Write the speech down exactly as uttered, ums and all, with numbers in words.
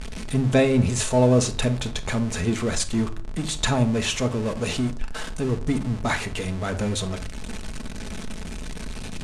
In vain his followers attempted to come to his rescue. Each time they struggled up the heap, they were beaten back again by those on the